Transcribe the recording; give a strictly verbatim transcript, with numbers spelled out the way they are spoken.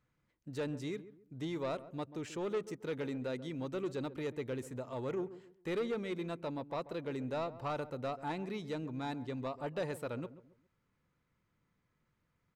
ಜಂಜೀರ್, ದೀವಾರ್ ಮತ್ತು ಶೋಲೆ ಚಿತ್ರಗಳಿಂದಾಗಿ ಮೊದಲು ಜನಪ್ರಿಯತೆ ಗಳಿಸಿದ ಅವರು, ತೆರೆಯ ಮೇಲಿನ ತಮ್ಮ ಪಾತ್ರಗಳಿಂದ ಭಾರತದ ಆಂಗ್ರಿ ಯಂಗ್ ಮ್ಯಾನ್ ಎಂಬ ಅಡ್ಡಹೆಸರನ್ನು